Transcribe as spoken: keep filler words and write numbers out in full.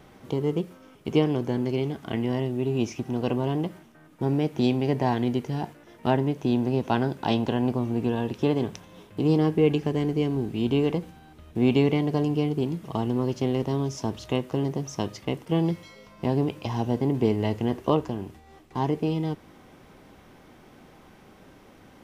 හරිද? ඉතින් නොදන්න කෙනා අනිවාර්යෙන් වීඩියෝ ස්කිප් නොකර බලන්න. මම මේ තීම් එක දාන විදිහට ඔයාලට මේ තීම් එකේ පණ අයින් කරන්නේ කොහොමද කියලා ඔයාලට කියලා දෙනවා. ඉතින් අපි වැඩි කතා නැති යමු වීඩියෝ එකට. වීඩියෝ එකට යන්න කලින් කියන්න තියෙන්නේ ඔයාලා මගේ channel එක තාම subscribe කරලා නැත්නම් subscribe කරන්න. ඒ වගේම එහා පැත්තේ bell icon එකත් all කරන්න. හරි තියෙනවා.